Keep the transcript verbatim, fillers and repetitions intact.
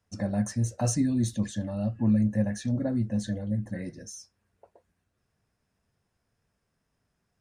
las galaxias ha sido distorsionada por la interacción gravitacional entre ellas.